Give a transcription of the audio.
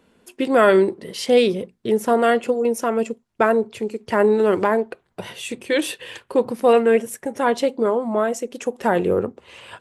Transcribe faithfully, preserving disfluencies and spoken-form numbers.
Bilmiyorum şey insanlar çoğu insan ve çok ben çünkü kendimden örnek- ben şükür koku falan öyle sıkıntılar çekmiyorum ama maalesef ki çok terliyorum.